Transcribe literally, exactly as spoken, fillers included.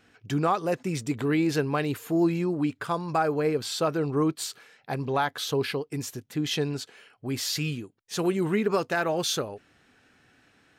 Do not let these degrees and money fool you. We come by way of Southern roots and Black social institutions. We see you. So when you read about that also,